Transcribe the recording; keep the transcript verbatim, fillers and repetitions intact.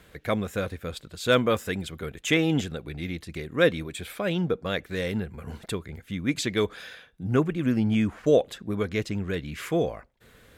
come the thirty-first of December, things were going to change and that we needed to get ready, which is fine, but back then, and we're only talking a few weeks ago, nobody really knew what we were getting ready for.